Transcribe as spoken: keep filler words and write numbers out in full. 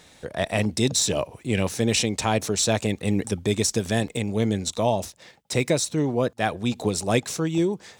and did so, you know, finishing tied for second in the biggest event in women's golf. Take us through what that week was like for you,